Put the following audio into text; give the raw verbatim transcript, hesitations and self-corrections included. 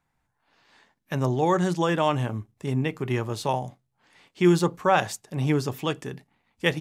And the Lord has laid on him the iniquity of us all. He was oppressed, and he was afflicted, yet